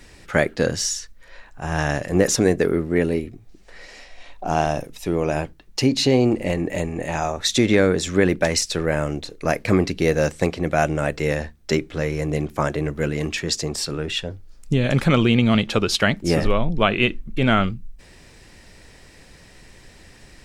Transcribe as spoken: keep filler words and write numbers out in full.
practice. Uh, and that's something that we really, uh, through all our teaching and, and our studio is really based around like coming together, thinking about an idea deeply and then finding a really interesting solution. Yeah, and kind of leaning on each other's strengths yeah. as well. Like it, in a